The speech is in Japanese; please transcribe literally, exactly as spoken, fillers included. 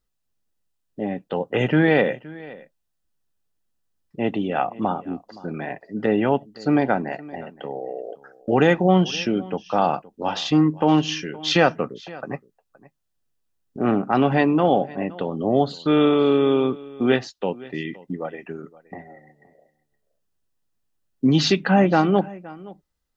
えっと、エルエー エリア、まあ、みっつめ。で、よっつめがね、えっと、オレゴン州とか、ワシントン州、シアトルとかね。うん、あの辺の、えっと、ノースウエストって言われる、えー、西海岸の